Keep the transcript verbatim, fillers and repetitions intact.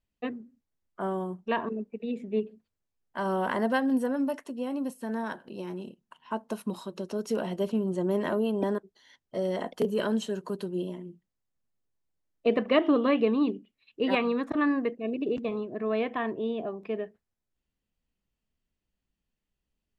بجد؟ اه. لا ما قلتليش دي. اه انا بقى من زمان بكتب يعني، بس انا يعني حاطه في مخططاتي واهدافي من زمان قوي ان انا آه، ابتدي انشر كتبي يعني. ايه ده بجد والله جميل. ايه يعني اه. مثلا بتعملي ايه؟ يعني روايات عن ايه او كده؟